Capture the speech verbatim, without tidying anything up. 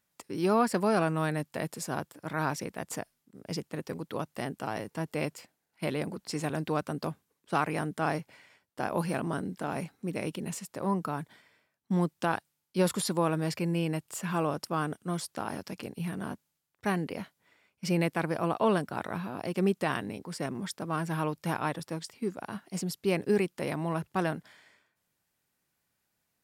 joo, se voi olla noin, että, että sä saat rahaa siitä, että sä esittelet jonkun tuotteen tai, tai teet heille jonkun sisällön tuotantosarjan tai, tai ohjelman tai mitä ikinä se sitten onkaan. Mutta joskus se voi olla myöskin niin, että sä haluat vaan nostaa jotakin ihanaa brändiä. Ja siinä ei tarvitse olla ollenkaan rahaa eikä mitään niin kuin semmoista, vaan sä haluat tehdä aidosti oikeasti hyvää. Esimerkiksi pienyrittäjä, mulla paljon